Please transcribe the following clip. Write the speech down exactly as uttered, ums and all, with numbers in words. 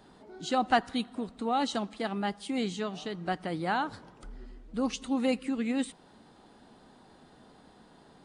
Jean-Patrick Courtois, Jean-Pierre Mathieu et Georgette Bataillard. Donc je trouvais curieux